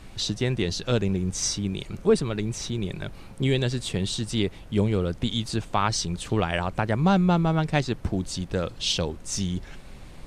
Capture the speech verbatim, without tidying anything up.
时间点是二零零七年，为什么零七年呢？因为那是全世界拥有了第一支发行出来，然后大家慢慢慢慢开始普及的手机。